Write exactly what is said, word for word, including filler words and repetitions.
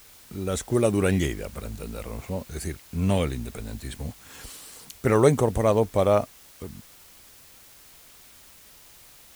la escuela Duran-Lleida, para entendernos, ¿no? Es decir, no el independentismo, pero lo ha incorporado para